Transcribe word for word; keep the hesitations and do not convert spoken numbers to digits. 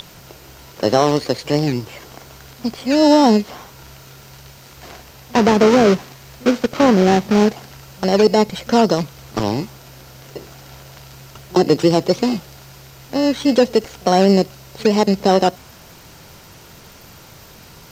But all so strange. It sure was. Oh, by the way, Lisa called me last night on our way back to Chicago. Oh? What did she have to say? Uh, she just explained that she hadn't felt up